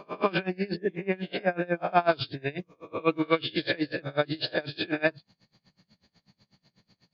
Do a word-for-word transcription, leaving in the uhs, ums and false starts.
ale ważny, o długości sześćset dwadzieścia trzy metry.